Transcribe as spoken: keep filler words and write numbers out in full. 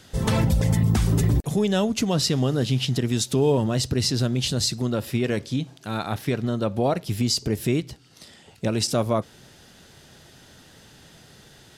Rui, na última semana a gente entrevistou, mais precisamente na segunda-feira aqui, a, a Fernanda Borck, vice-prefeita. Ela estava